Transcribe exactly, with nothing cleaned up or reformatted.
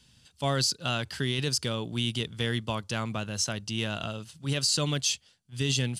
As far as uh, creatives go, we get very bogged down by this idea of we have so much vision